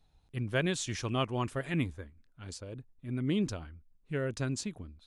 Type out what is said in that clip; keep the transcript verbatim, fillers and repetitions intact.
"In Venice you shall not want for anything," I said. "In the meantime, here are ten sequins."